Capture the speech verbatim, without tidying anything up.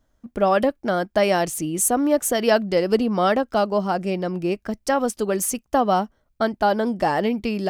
ಪ್ರಾಡಕ್ಟ್‌ನ ತಯಾರ್ಸಿ ಸಮ್ಯಕ್ ಸರ್ಯಾಗ್ ಡೆಲಿವರಿ ಮಾಡಕ್ಕಾಗೋ ಹಾಗೆ ನಮ್ಗೆ ಕಚ್ಚಾ ವಸ್ತುಗಳ್ ಸಿಗ್ತಾವ ಅಂತ ನಂಗ್ ಗ್ಯಾರಂಟಿ ಇಲ್ಲ.